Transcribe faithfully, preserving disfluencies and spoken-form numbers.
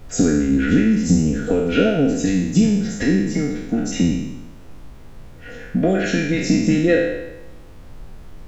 В своей жизни Ходжа Насреддин встретил в пути больше десяти лет